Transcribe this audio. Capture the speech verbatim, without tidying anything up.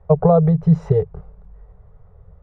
Klabe tise.